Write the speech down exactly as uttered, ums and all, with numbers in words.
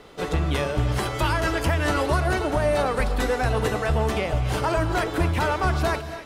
Fire in the cannon, water in the whale, right through the valley with a rebel yell. I learned right quick how to march like